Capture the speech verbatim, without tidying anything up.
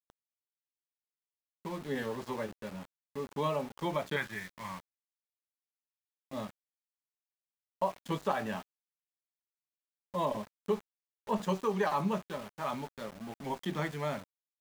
그거 중에 요소가 있잖아. 그, 그거 하나, 그거 맞춰야지. 어. 어. 어, 조스 아니야. 어, 조, 어, 조스 우리 안 먹잖아. 잘 안 먹잖아. 먹, 먹기도 하지만,